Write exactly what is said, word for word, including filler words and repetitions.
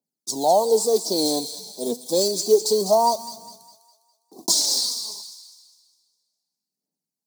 as long as they can, and if things get too hot,